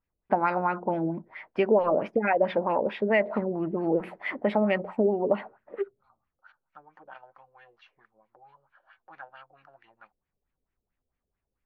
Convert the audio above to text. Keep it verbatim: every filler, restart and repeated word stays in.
呱呱呱咣，结果我下来的时候，我实在撑不住，在上面吐了。那温哥华劳工我有去过，不过不知道那个工作点呢。